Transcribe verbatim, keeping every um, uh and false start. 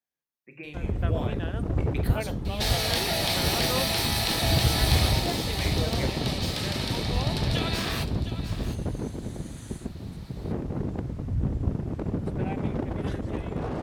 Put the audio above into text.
The game you won because of me.